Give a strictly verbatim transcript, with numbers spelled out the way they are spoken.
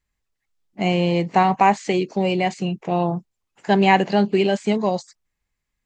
É, dar um passeio com ele, assim, pra caminhada tranquila, assim, eu gosto.